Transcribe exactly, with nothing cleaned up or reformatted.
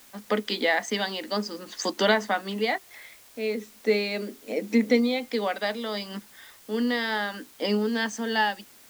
porque ya se iban a ir con sus futuras familias, este, eh, tenía que guardarlo en una, en una sola habitación